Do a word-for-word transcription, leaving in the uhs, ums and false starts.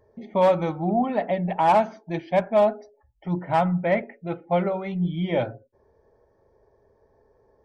for the wool and asked the shepherd to come back the following year.